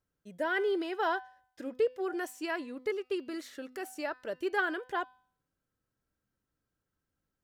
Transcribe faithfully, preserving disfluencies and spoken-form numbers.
इदानीमेव त्रुटिपूर्णस्य utility bill शुल्कस्य प्रतिदानं प्राप्तवान्।